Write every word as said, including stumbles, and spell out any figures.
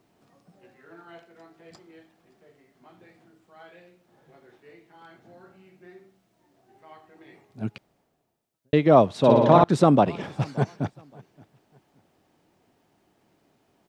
If you're interested in taking it, you take it Monday through Friday, whether daytime or evening, you talk to me. Okay. There you go. So, so talk to somebody. Talk to somebody.